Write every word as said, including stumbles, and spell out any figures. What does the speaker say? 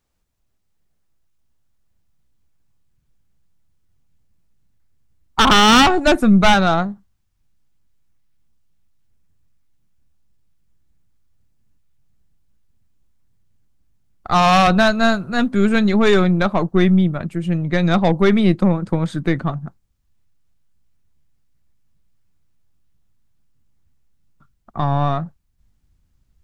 啊，那怎么办呢？哦，那那那，比如说你会有你的好闺蜜嘛？就是你跟你的好闺蜜同同时对抗她。哦，